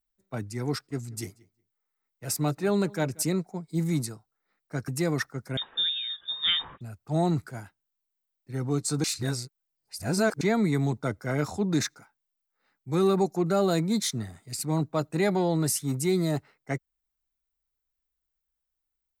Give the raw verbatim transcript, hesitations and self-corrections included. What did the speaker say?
по девушке в день. Я смотрел на картинку и видел, как девушка красивая, тонко, требуется дышать. Зачем ему такая худышка? Было бы куда логичнее, если бы он потребовал на съедение как